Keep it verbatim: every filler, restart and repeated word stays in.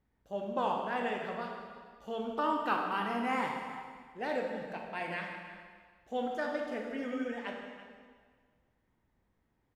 ผมบอกได้เลยครับว่าผมต้องกลับมาแน่ๆและเดี๋ยวผมกลับไปนะผมจะไปเขียนรีวิวใน